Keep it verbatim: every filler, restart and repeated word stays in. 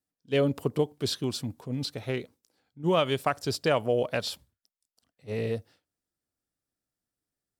lave en produktbeskrivelse, som kunden skal have. Nu er vi faktisk der, hvor at øh,